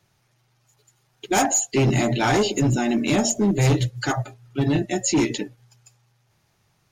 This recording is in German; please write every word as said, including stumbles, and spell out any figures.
Platz, den er gleich in seinem ersten Weltcuprennen erzielte.